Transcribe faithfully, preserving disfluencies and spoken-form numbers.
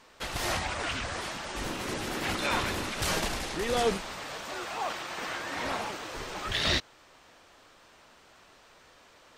Reload.